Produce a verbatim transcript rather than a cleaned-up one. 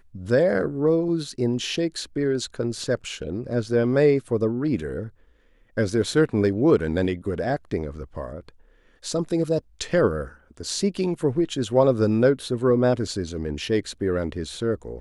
there rose in Shakespeare's conception, as there may for the reader, as there certainly would in any good acting of the part, something of that terror, the seeking for which is one of the notes of romanticism in Shakespeare and his circle.